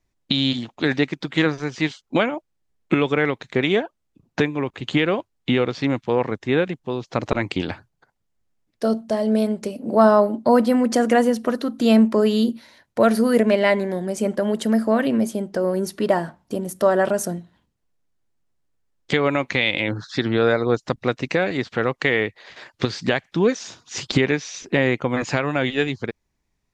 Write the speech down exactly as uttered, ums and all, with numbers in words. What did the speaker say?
Y el día que tú quieras decir, bueno, logré lo que quería, tengo lo que quiero y ahora sí me puedo retirar y puedo estar tranquila. Totalmente. Wow. Oye, muchas gracias por tu tiempo y por subirme el ánimo. Me siento mucho mejor y me siento inspirada. Tienes toda la razón. Qué bueno que sirvió de algo esta plática y espero que pues ya actúes si quieres eh, comenzar una vida diferente.